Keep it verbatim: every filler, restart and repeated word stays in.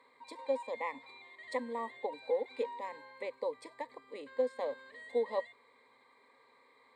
chức cơ sở Đảng, chăm lo củng cố kiện toàn về tổ chức các cấp ủy cơ sở phù hợp